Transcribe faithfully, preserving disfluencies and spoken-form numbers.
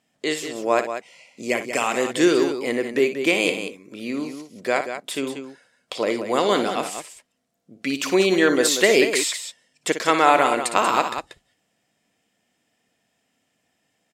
is what you gotta do in a big game. You've got to play well enough between your mistakes to come out on top